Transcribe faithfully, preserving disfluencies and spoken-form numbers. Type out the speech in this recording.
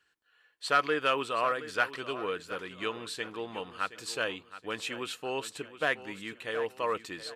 Sadly, those are exactly the words that a young single mum had to say when she was forced to beg the U K authorities